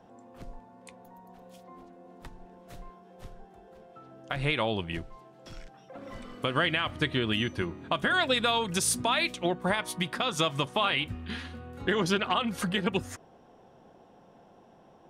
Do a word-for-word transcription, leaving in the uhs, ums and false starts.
I hate all of you. But right now, particularly you two. Apparently, though, despite or perhaps because of the fight, it was an unforgettable...